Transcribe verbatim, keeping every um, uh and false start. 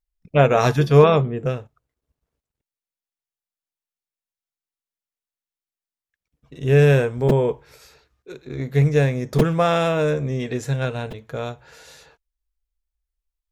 나를 아주 좋아합니다. 예, 뭐 어, 굉장히 둘만이 이렇게 생활하니까